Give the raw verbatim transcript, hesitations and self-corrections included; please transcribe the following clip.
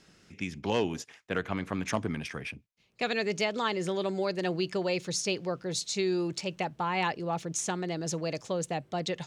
these blows that are coming from the Trump administration. Governor, the deadline is a little more than a week away for state workers to take that buyout. You offered some of them as a way to close that budget